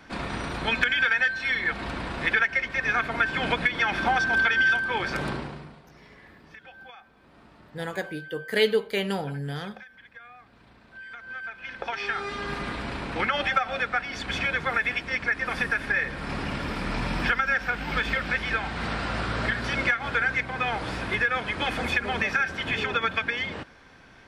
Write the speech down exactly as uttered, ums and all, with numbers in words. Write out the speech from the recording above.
Compte tenu de la nature et de la qualité des informations recueillies en France contre les mises en cause. C'est pourquoi... Non ho capito, credo che non. Du vingt-neuf avril prochain, au nom du barreau de Paris, soucieux de voir la vérité éclater dans cette affaire, je m'adresse à vous, Monsieur le Président, ultime garant de l'indépendance et dès lors du bon fonctionnement des institutions de votre pays,